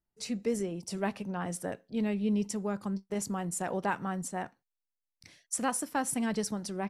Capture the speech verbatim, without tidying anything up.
too busy to recognize that, you know, you need to work on this mindset or that mindset. So that's the first thing I just want to